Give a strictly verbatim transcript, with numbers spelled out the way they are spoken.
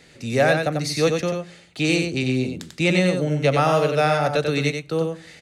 actividad del C A M dieciocho que eh, tiene un llamado, ¿verdad?, a trato directo